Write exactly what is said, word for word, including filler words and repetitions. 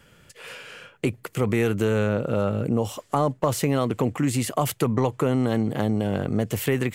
Ik probeerde uh, nog aanpassingen aan de conclusies af te blokken en, en uh, met de Frederik